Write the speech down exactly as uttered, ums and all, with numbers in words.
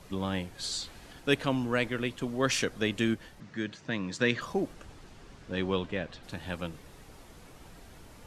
lives. They come regularly to worship. They do good things. They hope they will get to heaven.